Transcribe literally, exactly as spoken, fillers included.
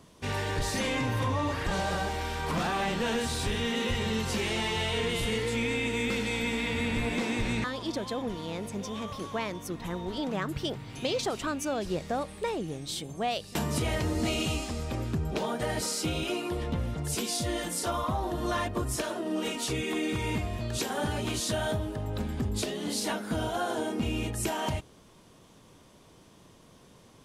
幸福和快乐世界之举。一九九五年，曾经和品冠组团无印良品，每一首创作也都耐人寻味。见你，我的心其实从来不曾离去，这一生只想和你在。